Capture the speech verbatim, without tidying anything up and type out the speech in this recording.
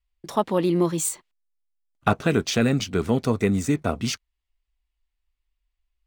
trois pour l'île Maurice. Après le challenge de vente organisé par Biche